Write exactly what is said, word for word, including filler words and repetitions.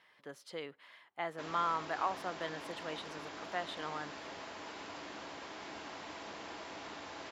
This too, as a mom, but also I've been in situations as a professional, and